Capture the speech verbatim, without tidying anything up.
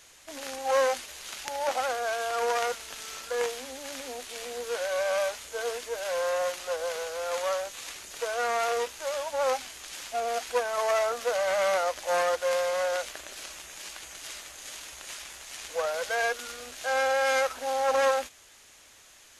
وللآخرة